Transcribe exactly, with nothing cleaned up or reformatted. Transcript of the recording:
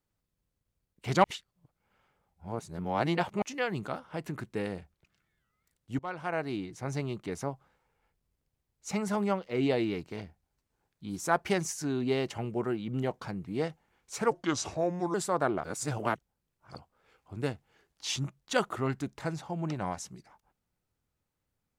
개정 어, 뭐 아니냐 십 주년인가? 하여튼 그때 유발 하라리 선생님께서 생성형 에이아이에게 이 사피엔스의 정보를 입력한 뒤에 새롭게 서문을 써달라. 그런데 진짜 그럴듯한 서문이 나왔습니다.